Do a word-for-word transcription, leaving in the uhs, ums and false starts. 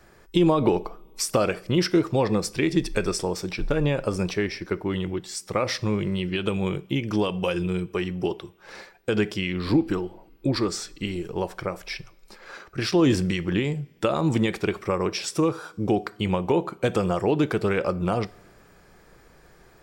Имагог. В старых книжках можно встретить это словосочетание, означающее какую-нибудь страшную, неведомую и глобальную поеботу. Эдакий жупел, ужас и лавкрафтщина. Пришло из Библии, там в некоторых пророчествах Гог и Магог – это народы, которые однажды